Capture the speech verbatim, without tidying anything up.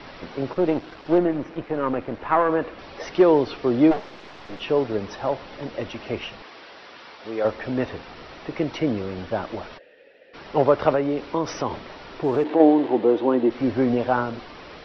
including women's economic empowerment, skills for youth, and children's health and education. We are committed to continuing that work. On va travailler ensemble pour répondre aux besoins des plus vulnérables